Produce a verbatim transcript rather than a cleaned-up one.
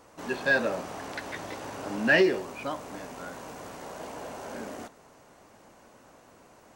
Just had a, a nail or something in there.